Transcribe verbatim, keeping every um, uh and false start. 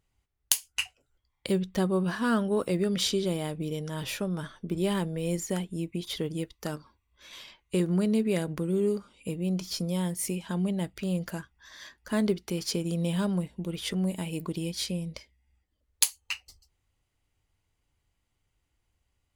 Ebitabo bihango ebi omushaija yabaire naashoma biri aha meeza y'eibikiro ry'ebitabo. Ebimwe n'ebya bururu ebindi kinyaatsi hamwe na pinka kandi biteekyeriine hamwe buri kimwe ahaiguru y'ekindi.